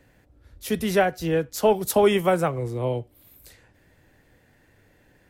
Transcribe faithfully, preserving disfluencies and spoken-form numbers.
去地下街抽抽一番赏的时候，